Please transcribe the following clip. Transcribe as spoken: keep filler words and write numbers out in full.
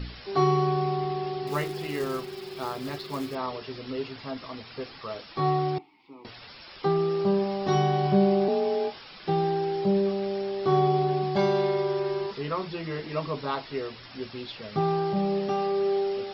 right to your uh, next one down, which is a major tenth on the fifth fret. So. So you don't do your, you don't go back to your your B string.